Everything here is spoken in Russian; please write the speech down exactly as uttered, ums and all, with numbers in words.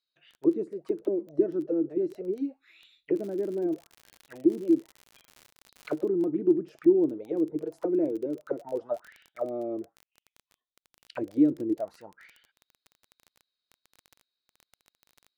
Вот если те, кто держит две семьи, это, наверное, люди, которые могли бы быть шпионами. Я вот не представляю, да, как можно э, агентами там всем.